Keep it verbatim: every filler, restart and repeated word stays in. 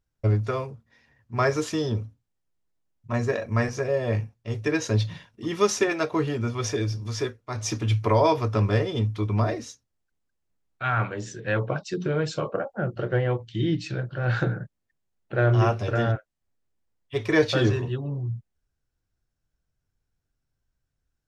Então, mas assim, mas é, mas é, é interessante. E você na corrida, você, você participa de prova também e tudo mais? Ah, mas é, eu participo também só para para ganhar o kit, né? Para para Ah, tá, entendi. para fazer Recreativo. ali um.